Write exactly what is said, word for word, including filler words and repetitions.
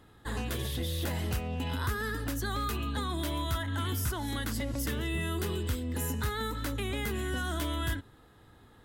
你是谁 I don't know why I'm so much into you